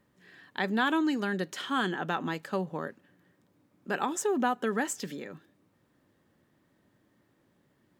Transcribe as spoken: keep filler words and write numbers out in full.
I've not only learned a ton about my cohort, but also about the rest of you.